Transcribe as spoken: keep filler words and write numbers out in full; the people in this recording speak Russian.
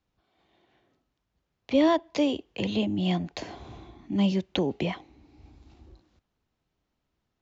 пятый элемент на ютубе